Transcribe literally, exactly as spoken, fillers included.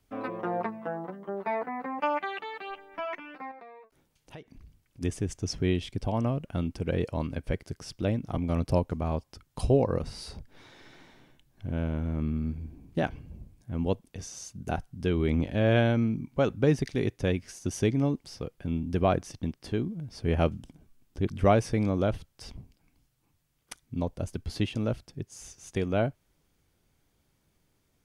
Hey, this is the Swedish Guitar Nerd, and today on Effects Explained I'm gonna talk about chorus. Um, yeah, and what is that doing? Um, well, basically it takes the signal so, and divides it into two. So you have the dry signal left, not as the position left, it's still there.